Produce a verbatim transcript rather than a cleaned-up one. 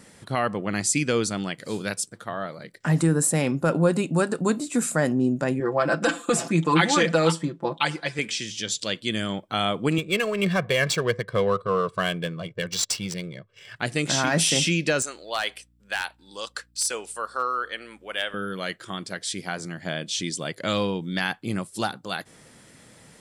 car, but when I see those, I'm like, oh, that's the car I like. I do the same. But what did what what did your friend mean by you're one of those people? Actually, Who are those people? I, I think she's just like, you know, uh, when you you know when you have banter with a coworker or a friend and like they're just teasing you. I think she uh, I she doesn't like that look. So for her, in whatever like context she has in her head, she's like, oh, Matt, you know, flat black